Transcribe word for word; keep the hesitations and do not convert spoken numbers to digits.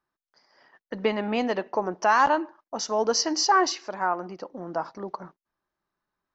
It binne minder de kommentaren as wol de sensasjeferhalen dy't de oandacht lûke.